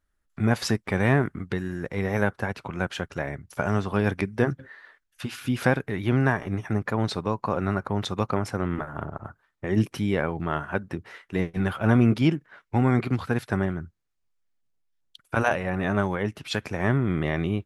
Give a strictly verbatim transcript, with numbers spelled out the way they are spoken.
نفس الكلام بالعيلة بتاعتي كلها بشكل عام، فأنا صغير جدا. في في فرق يمنع ان احنا نكون صداقة، ان انا اكون صداقة مثلا مع عيلتي او مع حد، لان انا من جيل وهما من جيل مختلف تماما. فلا يعني انا وعيلتي بشكل عام يعني